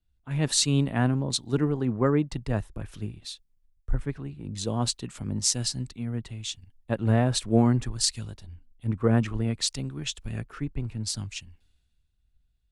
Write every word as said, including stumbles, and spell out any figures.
I have seen animals literally worried to death by fleas, perfectly exhausted from incessant irritation, at last worn to a skeleton, and gradually extinguished by a creeping consumption.